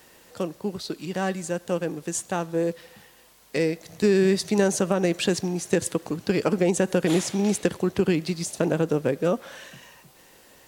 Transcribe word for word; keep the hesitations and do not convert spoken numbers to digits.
konkursu i realizatorem wystawy który sfinansowanej przez Ministerstwo Kultury. Organizatorem jest Minister Kultury i Dziedzictwa Narodowego.